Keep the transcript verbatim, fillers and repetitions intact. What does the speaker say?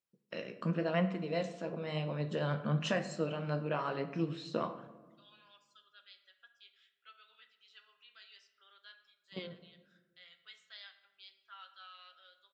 È completamente diversa come, come genere, non c'è sovrannaturale, giusto? No, no, assolutamente. Infatti, proprio come ti dicevo prima, io esploro tanti Mm. generi. Eh, questa è ambientata, eh,